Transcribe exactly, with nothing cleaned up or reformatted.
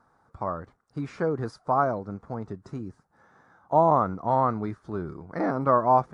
part. He showed his filed and pointed teeth. On, on we flew, and our off